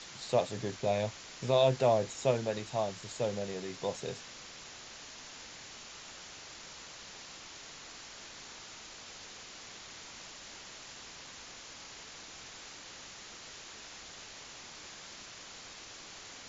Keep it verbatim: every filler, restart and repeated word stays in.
such a good player. Because I died so many times to so many of these bosses.